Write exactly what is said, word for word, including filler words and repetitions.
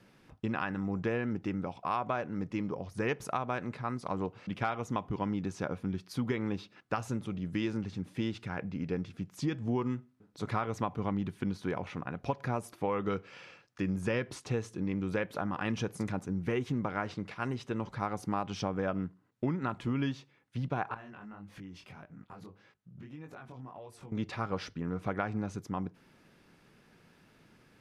in einem Modell, mit dem wir auch arbeiten, mit dem du auch selbst arbeiten kannst. Also die Charisma-Pyramide ist ja öffentlich zugänglich. Das sind so die wesentlichen Fähigkeiten, die identifiziert wurden. Zur Charisma-Pyramide findest du ja auch schon eine Podcast-Folge, den Selbsttest, in dem du selbst einmal einschätzen kannst, in welchen Bereichen kann ich denn noch charismatischer werden. Und natürlich, wie bei allen anderen Fähigkeiten. Also wir gehen jetzt einfach mal aus vom Gitarre spielen. Wir vergleichen das jetzt mal mit